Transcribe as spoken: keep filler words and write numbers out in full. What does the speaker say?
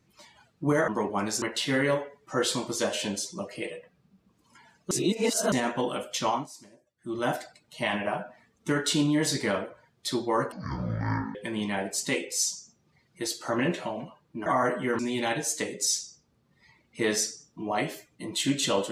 Where number one is the material personal possessions located. This is an example of John Smith, who left Canada thirteen years ago to work in the United States. His permanent home are in the United States. His wife and two children